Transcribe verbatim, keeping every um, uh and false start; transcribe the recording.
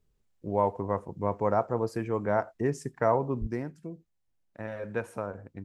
o álcool vai evaporar para você jogar esse caldo dentro é, dessa,